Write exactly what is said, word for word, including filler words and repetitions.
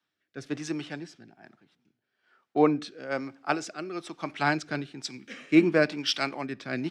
dass wir diese Mechanismen einrichten. Und ähm, alles andere zur Compliance kann ich Ihnen zum gegenwärtigen Stand en Detail nicht